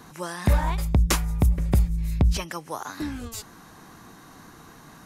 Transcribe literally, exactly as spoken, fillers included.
What? What? 장가와.